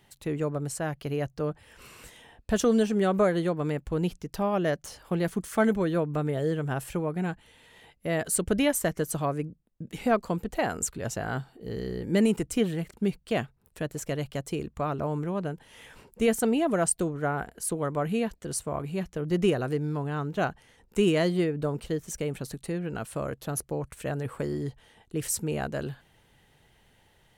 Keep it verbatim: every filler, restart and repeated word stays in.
hur jobba med säkerhet. Och personer som jag började jobba med på nittiotalet håller jag fortfarande på att jobba med i de här frågorna. Eh, så på det sättet så har vi hög kompetens skulle jag säga, i, men inte tillräckligt mycket för att det ska räcka till på alla områden. Det som är våra stora sårbarheter och svagheter, och det delar vi med många andra, det är ju de kritiska infrastrukturerna för transport, för energi, livsmedel.